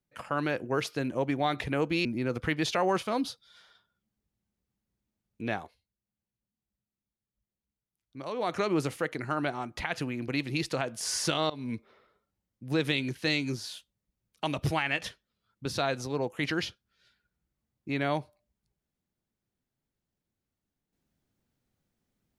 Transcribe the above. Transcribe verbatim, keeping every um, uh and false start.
Hermit worse than Obi-Wan Kenobi, you know, the previous Star Wars films? No. I mean, Obi-Wan Kenobi was a freaking hermit on Tatooine, but even he still had some living things on the planet besides little creatures, you know?